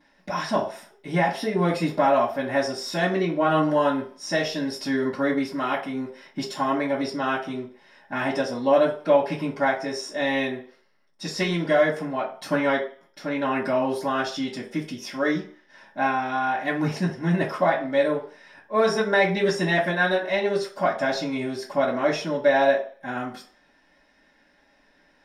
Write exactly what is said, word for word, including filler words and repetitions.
butt off. He absolutely works his butt off and has a, so many one-on-one sessions to improve his marking, his timing of his marking. Uh, he does a lot of goal kicking practice, and to see him go from what twenty-eight, twenty-nine goals last year to fifty-three uh, and win, win the Crichton medal, it was a magnificent effort, and it, and it was quite touching. He was quite emotional about it. Um,